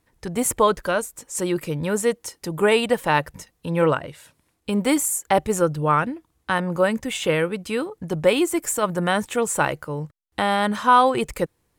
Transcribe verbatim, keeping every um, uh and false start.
to this podcast so you can use it to great effect in your life. In this episode one, I'm going to share with you the basics of the menstrual cycle and how it can